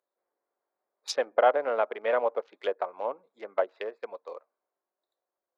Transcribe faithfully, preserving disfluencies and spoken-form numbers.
S'empraren en la primera motocicleta al món i en vaixells de motor.